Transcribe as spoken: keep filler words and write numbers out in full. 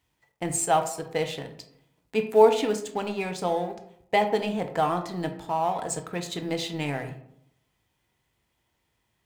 and self-sufficient. Before she was twenty years old, Bethany had gone to Nepal as a Christian missionary.